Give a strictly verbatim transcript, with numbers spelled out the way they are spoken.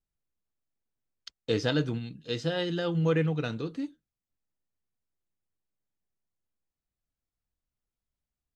¿Esa, la de un, esa es la de un moreno grandote?